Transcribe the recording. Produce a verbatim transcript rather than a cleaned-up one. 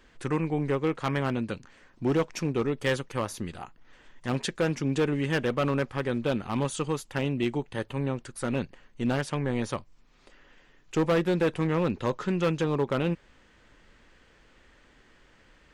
드론 공격을 감행하는 등 무력 충돌을 계속해왔습니다. 양측 간 중재를 위해 레바논에 파견된 아모스 호스타인 미국 대통령 특사는 이날 성명에서 조 바이든 대통령은 더 큰 전쟁으로 가는